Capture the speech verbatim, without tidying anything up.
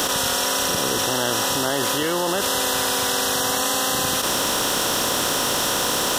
So we can have a nice view on it.